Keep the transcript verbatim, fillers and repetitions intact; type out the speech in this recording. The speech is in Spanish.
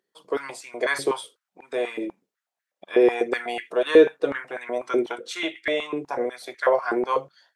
pues mis ingresos de, eh, de mi proyecto, mi emprendimiento en dropshipping. También estoy trabajando